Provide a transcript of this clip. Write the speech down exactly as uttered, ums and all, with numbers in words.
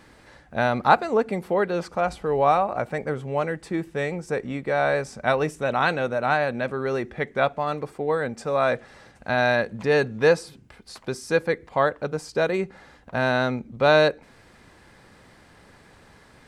Um, I've been looking forward to this class for a while. I think there's one or two things that you guys, at least that I know, that I had never really picked up on before until I uh, did this specific part of the study. Um, but